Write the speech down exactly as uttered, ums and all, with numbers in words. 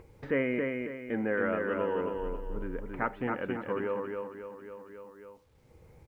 say in their uh, little, what is it, caption editorial,